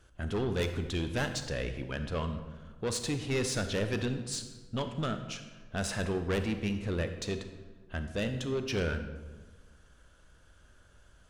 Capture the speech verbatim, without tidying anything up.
And all they could do that day, he went on, was to hear such evidence, not much, as had already been collected, and then to adjourn.